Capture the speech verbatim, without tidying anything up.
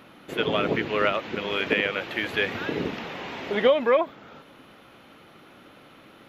Said a lot of people are out in the middle of the day on a Tuesday. How's it going, bro?